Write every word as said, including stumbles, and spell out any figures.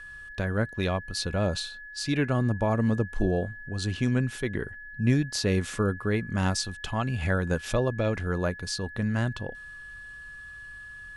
Directly opposite us, seated on the bottom of the pool, was a human figure, nude save for a great mass of tawny hair that fell about her like a silken mantle.